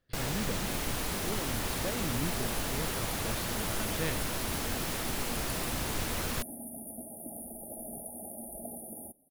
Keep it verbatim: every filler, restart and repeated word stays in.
Nu dan, voor een twee minuten veerkrachtesten aan zee.